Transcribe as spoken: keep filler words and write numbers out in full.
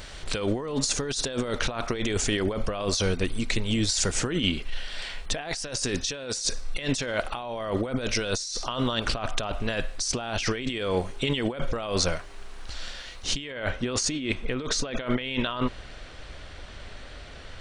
the world's first ever clock radio for your web browser that you can use for free. To access it, just enter our web address onlineclock.net slash radio in your web browser. Here you'll see it looks like our main online